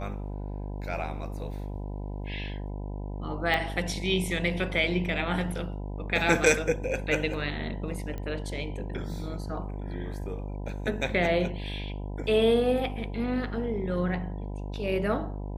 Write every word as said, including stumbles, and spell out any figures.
Karamazov. Vabbè, facilissimo, nei fratelli Karamazov o Karamazov, dipende come, come si mette l'accento, non lo so. Giusto. Ok, e eh, allora ti chiedo